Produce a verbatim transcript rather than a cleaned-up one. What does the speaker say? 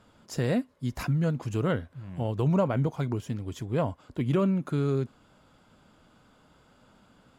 제 이 단면 구조를 음. 어, 너무나 완벽하게 볼 수 있는 곳이고요. 또 이런 그